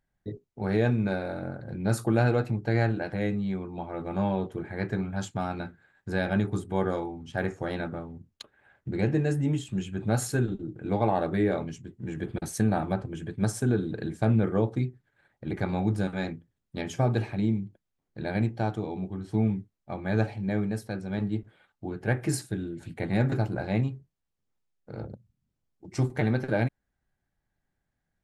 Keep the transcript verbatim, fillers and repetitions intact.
وهي ان الناس كلها دلوقتي متجهه للاغاني والمهرجانات والحاجات اللي ملهاش معنى، زي اغاني كزبره ومش عارف وعنبه و... بجد الناس دي مش مش بتمثل اللغه العربيه، او مش بت... مش بتمثلنا عامه، مش بتمثل ال- الفن الراقي اللي كان موجود زمان. يعني شوف عبد الحليم، الاغاني بتاعته، او ام كلثوم، او ميادة الحناوي، الناس بتاعت زمان دي، وتركز في ال... في الكلمات بتاعت الاغاني، وتشوف كلمات الاغاني.